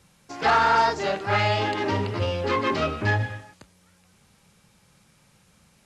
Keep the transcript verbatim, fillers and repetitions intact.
Does it rain?